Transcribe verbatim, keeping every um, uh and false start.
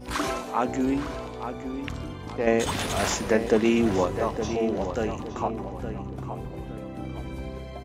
arguing, arguing that accidentally will not hold water in court.